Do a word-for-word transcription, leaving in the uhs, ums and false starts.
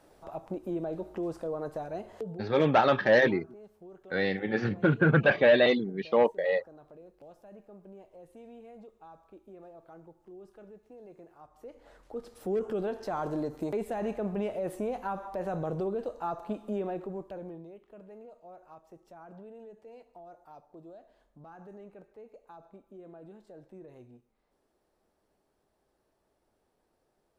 अपनी E M आई को close करवाना चाह रहे हैं। بالنسبه لهم ده عالم خيالي يعني بالنسبه لهم ده خيال علمي مش واقع है। करना पड़ेगा। बहुत सारी कंपनियां ऐसी भी हैं जो आपके ई एम आई अकाउंट को क्लोज कर देती हैं लेकिन आपसे कुछ फोरक्लोजर चार्ज लेती हैं। कई सारी कंपनियां ऐसी हैं आप पैसा भर दोगे तो आपकी ई एम आई को वो टर्मिनेट कर देंगे और आपसे चार्ज भी नहीं लेते हैं और आपको जो है बाध्य नहीं करते कि आपकी ई एम आई जो है चलती रहेगी।